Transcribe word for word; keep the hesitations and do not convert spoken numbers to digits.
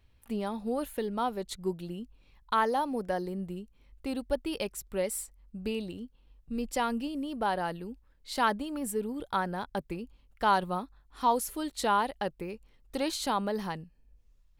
ਦੀਆਂ ਹੋਰ ਫ਼ਿਲਮਾਂ ਵਿੱਚ ਗੁਗਲੀ, ਆਲਾ ਮੋਦਾਲਿੰਦੀ, ਤਿਰੂਪਤੀ ਐਕਸਪ੍ਰੈਸ, ਬੇਲੀ, ਮਿੰਚਾਗੀ ਨੀ ਬਾਰਾਲੂ, ਸ਼ਾਦੀ ਮੇਂ ਜ਼ਰੂਰ ਆਨਾ ਅਤੇ ਕਾਰਵਾਂ, ਹਾਊਸਫੁੱਲ ਚਾਰ ਅਤੇ ਤ੍ਰਿਸ਼ ਸ਼ਾਮਲ ਹਨ।